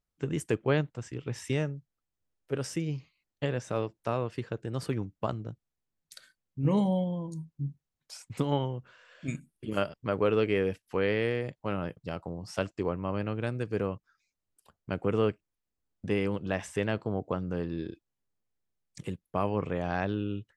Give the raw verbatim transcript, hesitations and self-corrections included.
Te diste cuenta, sí, recién. Pero sí, eres adoptado, fíjate, no soy un panda. No. No. Mm. Y me, me acuerdo que después, bueno, ya como un salto igual más o menos grande, pero me acuerdo de un- la escena como cuando el, el pavo real